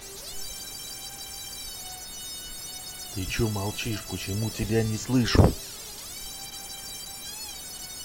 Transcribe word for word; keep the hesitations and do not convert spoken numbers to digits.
Ты чё молчишь? Почему тебя не слышу?